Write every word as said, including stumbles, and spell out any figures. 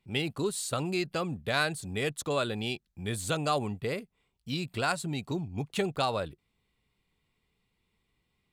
మీకు సంగీతం, డాన్స్ నేర్చుకోవాలని నిజంగా ఉంటే, ఈ క్లాస్ మీకు ముఖ్యం కావాలి.